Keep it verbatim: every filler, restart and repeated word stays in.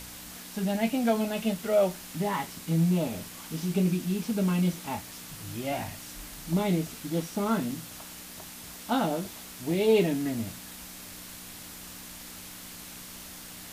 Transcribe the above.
So then I can go and I can throw that in there. This is going to be e to the minus x. Yes. Minus the sine of, wait a minute.